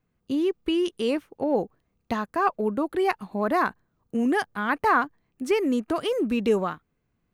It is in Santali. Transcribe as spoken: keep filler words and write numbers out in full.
ᱤ ᱯᱤ ᱮᱯᱷ ᱳ ᱴᱟᱠᱟ ᱚᱰᱚᱠ ᱨᱮᱭᱟᱜ ᱦᱚᱨᱟ ᱩᱱᱟᱹᱜ ᱟᱸᱴᱟ ᱡᱮ ᱱᱤᱛᱚᱜ ᱤᱧ ᱵᱤᱰᱟᱹᱣᱟ ᱾